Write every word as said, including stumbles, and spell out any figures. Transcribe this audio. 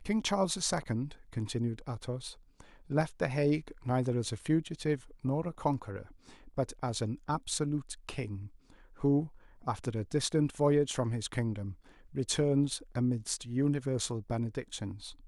King Charles the Second, continued Athos, left The Hague neither as a fugitive nor a conqueror, but as an absolute king, who, after a distant voyage from his kingdom, returns amidst universal benedictions.